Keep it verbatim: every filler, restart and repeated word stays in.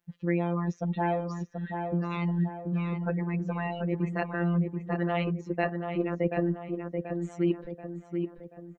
three hours sometimes, sometimes, and then put your wings away, maybe set them, maybe set the night so that, you know, they can, you know, they can sleep, they can sleep, they can